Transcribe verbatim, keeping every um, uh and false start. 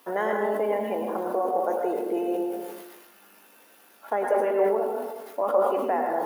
หน้านี้ก็ยังเห็นทำตัวปกติดีใครจะไปรู้ว่าเขาคิดแบบนั้น